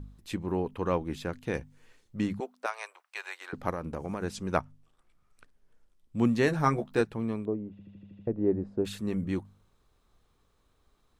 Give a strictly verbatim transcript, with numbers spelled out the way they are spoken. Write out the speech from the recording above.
집으로 돌아오기 시작해 미국 땅에 눕게 되기를 바란다고 말했습니다. 문재인 한국 대통령도 테디 애리스 신임 미국